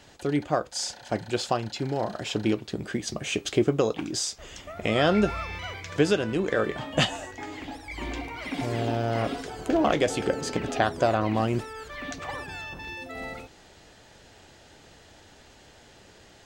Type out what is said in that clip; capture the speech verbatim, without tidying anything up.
thirty parts. If I can just find two more, I should be able to increase my ship's capabilities. And visit a new area. uh, you know what, I guess you guys can attack that, I don't mind.